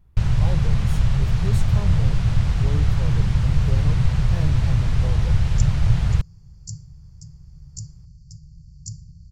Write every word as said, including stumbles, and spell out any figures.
Albums with his trombone were recorded on piano and Hammond organ.